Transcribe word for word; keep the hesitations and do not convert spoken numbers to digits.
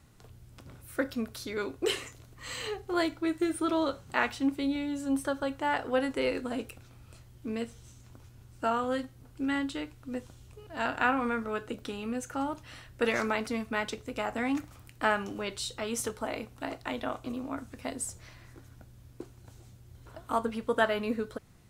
freaking cute. Like with his little action figures and stuff like that. What did they like? Mythology magic? Myth I, I don't remember what the game is called, but it reminds me of Magic the Gathering, um, which I used to play, but I don't anymore because all the people that I knew who played